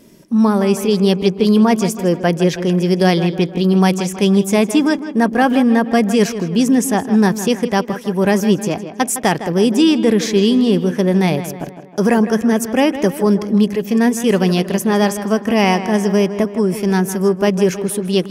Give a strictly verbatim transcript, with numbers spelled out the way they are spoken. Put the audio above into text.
Малое и среднее предпринимательство и поддержка индивидуальной предпринимательской инициативы направлены на поддержку бизнеса на всех этапах его развития, от стартовой идеи до расширения и выхода на экспорт. В рамках нацпроекта Фонд микрофинансирования Краснодарского края оказывает такую финансовую поддержку субъектам